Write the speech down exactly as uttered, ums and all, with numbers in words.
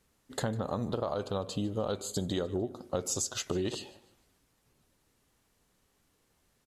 Keine andere Alternative als den Dialog, als das Gespräch?